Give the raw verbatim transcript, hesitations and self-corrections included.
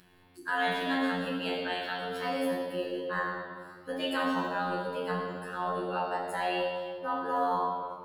อะไรที่มันทำให้เปลี่ยนไปเราต้องใช้สังเกตหรือเปล่าพฤติกรรมของเราหรือพฤติกรรมของเขาหรือว่าปัจจัยรอบๆ